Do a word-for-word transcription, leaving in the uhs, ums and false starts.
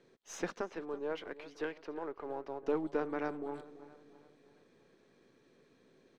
Certains témoignages accusent directement le commandant Daouda Malam Mouang.